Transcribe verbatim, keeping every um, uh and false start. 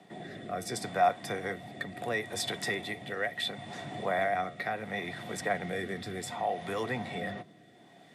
I was just about to complete a strategic direction where our academy was going to move into this whole building here.